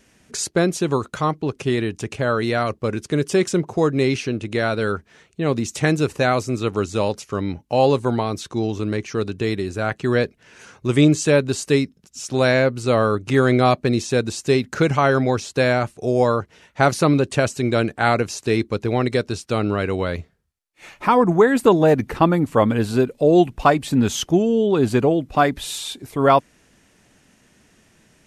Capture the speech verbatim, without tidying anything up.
expensive or complicated to carry out, but it's going to take some coordination to gather, you know, these tens of thousands of results from all of Vermont's schools and make sure the data is accurate. Levine said the state's labs are gearing up, and he said the state could hire more staff or have some of the testing done out of state, but they want to get this done right away. Howard, where's the lead coming from? Is it old pipes in the school? Is it old pipes throughout?